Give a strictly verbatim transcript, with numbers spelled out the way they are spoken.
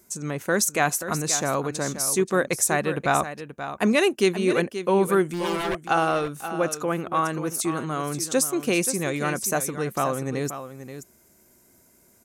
This is my first guest first on the show, on which, the I'm, show super which I'm excited super about. excited about. I'm going to give you an give overview, you an overview of, of what's going what's on going with student on loans, with student just in case, you know, you aren't obsessively you following, the news. following the news.